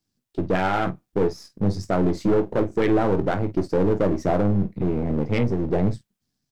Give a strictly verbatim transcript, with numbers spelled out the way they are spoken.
que ya pues nos estableció cuál fue el abordaje que ustedes realizaron eh, en emergencias, ya en,